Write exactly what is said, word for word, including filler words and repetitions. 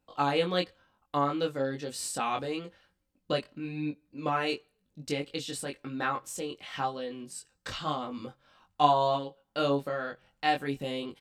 I am like on the verge of sobbing. Like m- my dick is just like Mount Saint Helens cum all over everything.